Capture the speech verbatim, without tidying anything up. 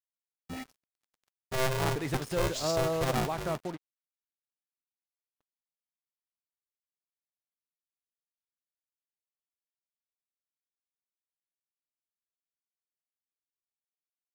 next. Today's episode of Locked On forty.